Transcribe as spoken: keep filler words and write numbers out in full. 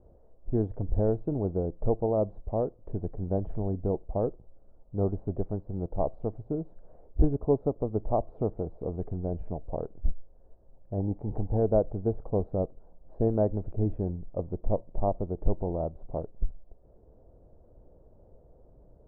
Here's a comparison with a Topolabs part to the conventionally built part. Notice the difference in the top surfaces. Here's a close-up of the top surface of the conventional part. And you can compare that to this close-up, same magnification of the top, top of the Topolabs part.